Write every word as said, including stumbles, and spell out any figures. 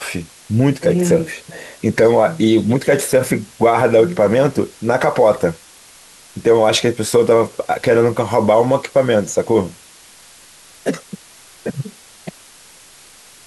Muito Hum, kitesurf. Então, a- e muito kitesurf guarda o equipamento na capota. Então, eu acho que a pessoa tava querendo roubar um equipamento, sacou?